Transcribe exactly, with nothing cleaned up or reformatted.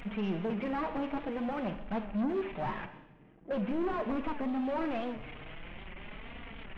to you. They do not wake up in the morning, like newsflash. They do not wake up in the morning